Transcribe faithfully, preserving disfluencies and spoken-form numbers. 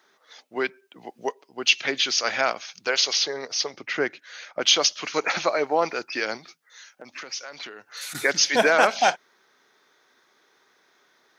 with w- which pages I have. There's a simple trick. I just put whatever I want at the end and press enter. Gets me dev.